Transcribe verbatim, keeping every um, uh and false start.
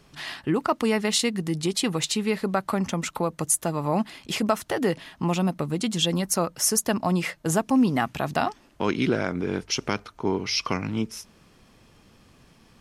Luka pojawia się, gdy dzieci właściwie chyba kończą szkołę podstawową i chyba wtedy możemy powiedzieć, że nieco system o nich zapomina, prawda? O ile w przypadku szkolnictwa